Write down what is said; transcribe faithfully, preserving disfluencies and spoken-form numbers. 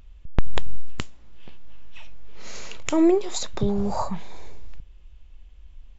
а у меня все плохо